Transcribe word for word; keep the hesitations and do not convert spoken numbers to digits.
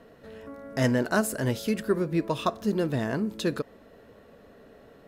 And then us and a huge group of people hopped in a van to go